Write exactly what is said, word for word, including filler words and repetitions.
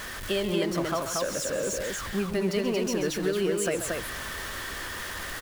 in mental health services. We've been digging into this really insightful